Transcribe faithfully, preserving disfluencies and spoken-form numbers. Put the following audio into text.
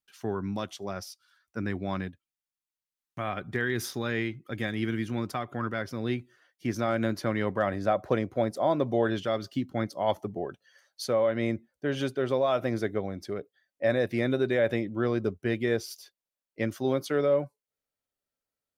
for much less than they wanted. Uh, Darius Slay, again, even if he's one of the top cornerbacks in the league, he's not an Antonio Brown. He's not putting points on the board. His job is to keep points off the board. So, I mean, there's just there's a lot of things that go into it. And at the end of the day, I think really the biggest influencer, though,